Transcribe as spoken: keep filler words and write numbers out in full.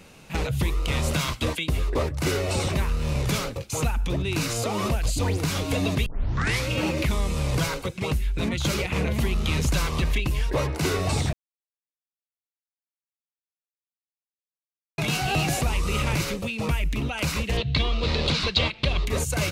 How the freak can't stop the feet like this. Shotgun, sloppily, so much so for the beat. Come rock with me, let me show you how to freak and stop your feet like this. Be slightly hypey, we might be likely to come with the truth to jack up your sight.